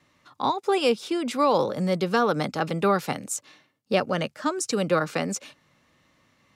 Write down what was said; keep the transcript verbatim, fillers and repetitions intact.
all play a huge role in the development of endorphins. Yet when it comes to endorphins,